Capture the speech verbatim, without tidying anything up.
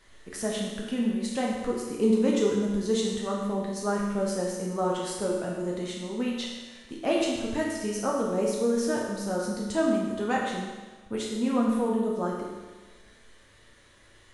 Accession of pecuniary strength puts the individual in a position to unfold his life process in larger scope and with additional reach. The ancient propensities of the race will assert themselves in determining the direction which the new unfolding of life